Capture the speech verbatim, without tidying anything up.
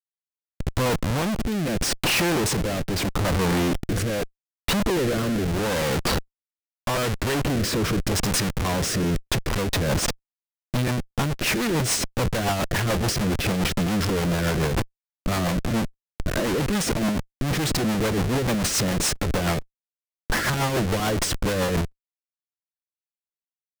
But one thing that's curious about this recovery is that people around the world are breaking social distancing policy to protest. And I'm curious about how this might change the usual narrative. Um, I guess I'm interested in whether you have any sense about how widespread